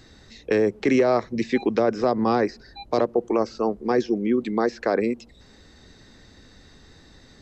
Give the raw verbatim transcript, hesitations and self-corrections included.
é, criar dificuldades a mais para a população mais humilde, mais carente.